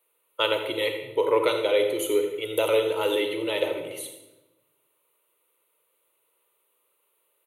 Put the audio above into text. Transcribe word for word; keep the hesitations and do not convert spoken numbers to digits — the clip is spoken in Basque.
Anakinek borrokan garaitu zuen indarren alde iluna erabiliz.